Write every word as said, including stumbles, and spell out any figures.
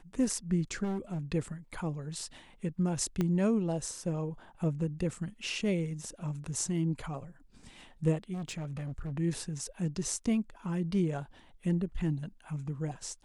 this be true of different colors, it must be no less so of the different shades of the same color, that each of them produces a distinct idea independent of the rest.